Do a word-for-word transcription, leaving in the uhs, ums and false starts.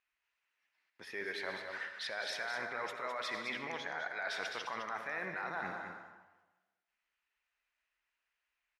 Es decir, se, se, se ha enclaustrado a sí mismo, o sea, las, estos cuando nacen nadan.